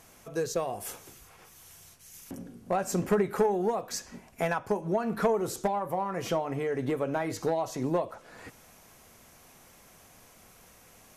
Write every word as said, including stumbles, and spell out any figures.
this off. Well, that's some pretty cool looks, and I put one coat of spar varnish on here to give a nice glossy look.